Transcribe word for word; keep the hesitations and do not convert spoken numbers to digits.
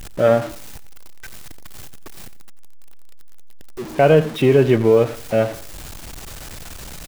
É. O cara tira de boa. É.